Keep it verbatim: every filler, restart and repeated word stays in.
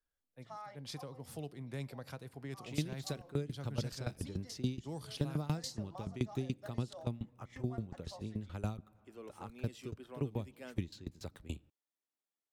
Ik ben, zit er ook nog volop in denken, maar ik ga het even proberen te omschrijven. Je zou kunnen zeggen, doorgeslagen. Idolofonië is je op is